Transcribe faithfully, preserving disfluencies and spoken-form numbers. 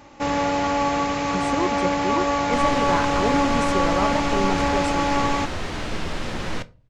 El seu objectiu és arribar a una audició de l'obra com més ple possible.